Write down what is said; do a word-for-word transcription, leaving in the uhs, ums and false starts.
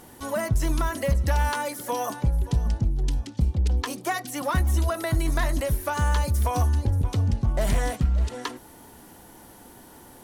Waiting man they die for. He get the one thing where many men they fight for. Eh eh.